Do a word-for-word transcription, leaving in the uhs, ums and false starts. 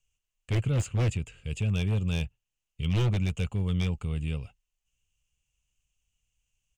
Как раз хватит, хотя, наверное, и много для такого мелкого дела.